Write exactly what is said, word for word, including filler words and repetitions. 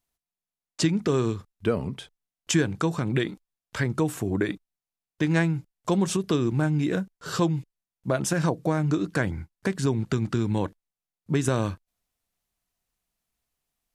Chính từ don't chuyển câu khẳng định thành câu phủ định. Tiếng Anh có một số từ mang nghĩa không. Bạn sẽ học qua ngữ cảnh, cách dùng từng từ một. Bây giờ,